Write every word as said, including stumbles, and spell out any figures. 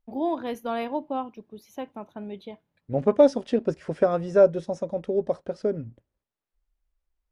En gros, on reste dans l'aéroport, du coup, c'est ça que t'es en train de me dire. Mais on peut pas sortir parce qu'il faut faire un visa à deux cent cinquante euros par personne.